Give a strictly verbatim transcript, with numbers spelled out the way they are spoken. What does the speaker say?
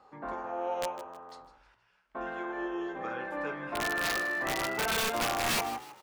Gott jubelt dem Herrn.